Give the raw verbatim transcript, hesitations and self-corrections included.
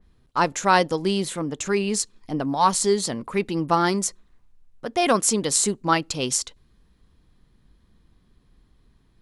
I've tried the leaves from the trees and the mosses and creeping vines, but they don't seem to suit my taste.